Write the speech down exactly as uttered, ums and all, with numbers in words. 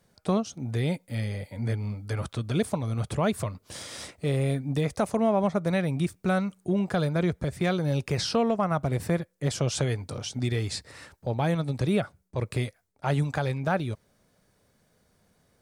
De, eh, de, de nuestro teléfono, de nuestro iPhone. Eh, de esta forma vamos a tener en Giftplan un calendario especial en el que solo van a aparecer esos eventos. Diréis, pues vaya una tontería, porque hay un calendario